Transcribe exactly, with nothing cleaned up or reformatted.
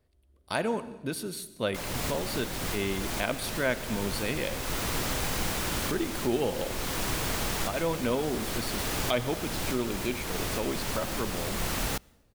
I don't, this is like, he calls it a abstract mosaic. Pretty cool. I don't know if this is, I hope it's purely digital. It's always preferable.